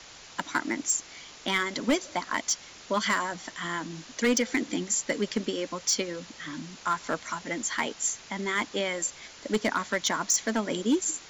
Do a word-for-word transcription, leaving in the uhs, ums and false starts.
apartments. And with that, we'll have um, three different things that we can be able to um, offer Providence Heights. And that is that we can offer jobs for the ladies,